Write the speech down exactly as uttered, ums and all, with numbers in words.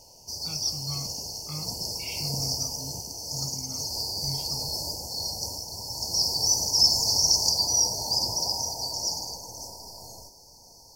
quatre-vingt-un chemin d'Arroux, Lorna, Luçon.